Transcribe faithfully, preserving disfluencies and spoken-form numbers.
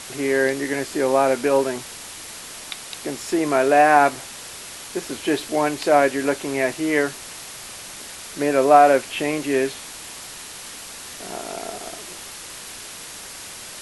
here, and you're going to see a lot of building. You can see my lab. This is just one side you're looking at here. Made a lot of changes. Uh,